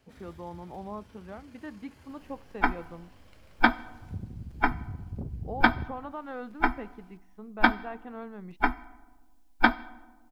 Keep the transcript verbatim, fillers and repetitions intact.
yapıyordu onun, onu hatırlıyorum. Bir de Dixon'u çok seviyordum. O sonradan öldü mü peki Dixon? Ben izlerken ölmemiştim.